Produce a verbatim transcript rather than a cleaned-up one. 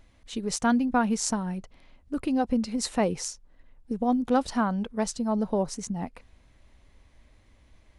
She was standing by his side, looking up into his face, with one gloved hand resting on the horse's neck.